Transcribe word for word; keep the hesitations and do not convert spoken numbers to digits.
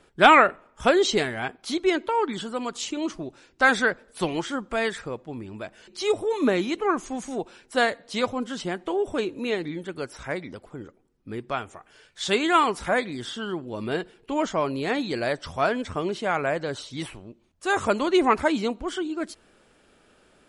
然而很显然，即便道理是这么清楚，但是总是掰扯不明白。几乎每一对夫妇在结婚之前都会面临这个彩礼的困扰。没办法，谁让彩礼是我们多少年以来传承下来的习俗，在很多地方它已经不是一个